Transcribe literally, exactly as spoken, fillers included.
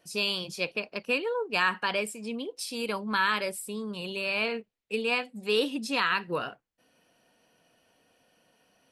Gente, aque- aquele lugar parece de mentira. O mar, assim, ele é, ele é verde água.